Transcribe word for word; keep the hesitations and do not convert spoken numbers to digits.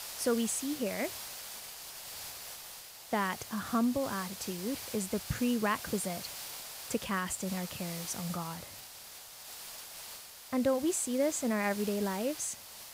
So we see here that a humble attitude is the prerequisite to casting our cares on God. And don't we see this in our everyday lives?